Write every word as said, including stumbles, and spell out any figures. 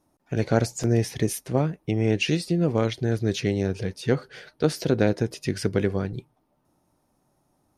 Лекарственные средства имеют жизненно важное значение для тех, кто страдает от этих заболеваний.